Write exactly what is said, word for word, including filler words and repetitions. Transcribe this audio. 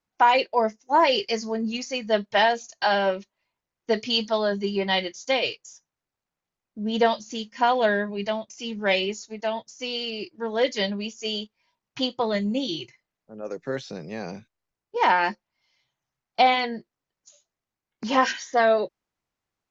Fight or flight is when you see the best of the people of the United States. We don't see color, we don't see race, we don't see religion, we see people in need. Another person, yeah. Yeah. And yeah, so